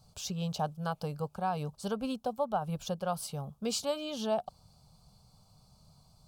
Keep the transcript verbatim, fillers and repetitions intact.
przyjęcia NATO jego kraju, zrobili to w obawie przed Rosją. Myśleli, że